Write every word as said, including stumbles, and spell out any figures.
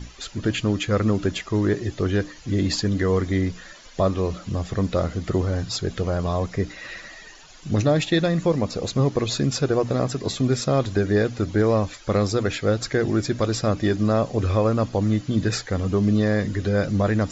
Skutečnou černou tečkou je i to, že její syn Georgij padl na frontách druhé světové války. Možná ještě jedna informace. osmého prosince devatenáct set osmdesát devět byla v Praze ve Švédské ulici padesát jedna odhalena pamětní deska na domě, kde Marina